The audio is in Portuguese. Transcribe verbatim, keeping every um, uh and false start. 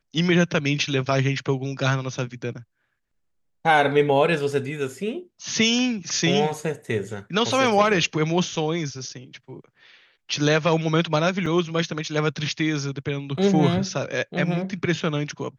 imediatamente levar a gente pra algum lugar na nossa vida, né? Cara, memórias, você diz assim? Sim, sim. Com certeza, E não com só memórias, certeza. tipo, emoções, assim, tipo, te leva a um momento maravilhoso, mas também te leva a tristeza, dependendo do que for, Uhum, sabe? É, é muito uhum. impressionante.